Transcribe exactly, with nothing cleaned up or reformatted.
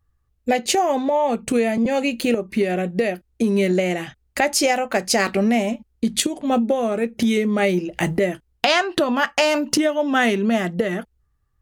Laco mo otweyo anyogi kilo pyera adek inge lela ka cito ka catone icuk ma bore tye mail adek ento ma en tyeko mail me adek